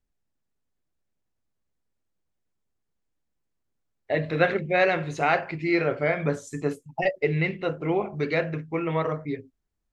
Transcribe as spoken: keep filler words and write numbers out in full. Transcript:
انت داخل فعلا في ساعات كتيرة، فاهم؟ بس تستحق ان انت تروح بجد في كل مرة فيها.